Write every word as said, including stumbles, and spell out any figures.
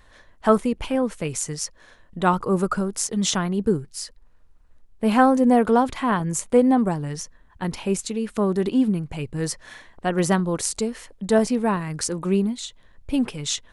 healthy pale faces, dark overcoats and shiny boots. They held in their gloved hands thin umbrellas and hastily folded evening papers that resembled stiff, dirty rags of greenish, pinkish,